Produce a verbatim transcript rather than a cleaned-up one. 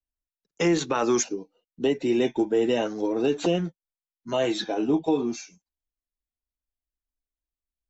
Ez baduzu beti leku berean gordetzen, maiz galduko duzu.